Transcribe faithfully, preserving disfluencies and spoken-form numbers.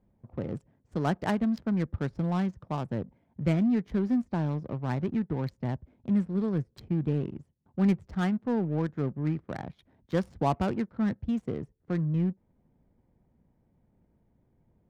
quiz. Select items from your personalized closet. Then your chosen styles arrive at your doorstep in as little as two days. When it's time for a wardrobe refresh, just swap out your current pieces for new